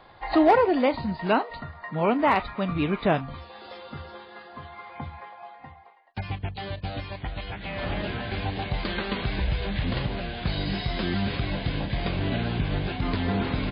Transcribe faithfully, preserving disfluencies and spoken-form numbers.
So what are the lessons learned? More on that when we return.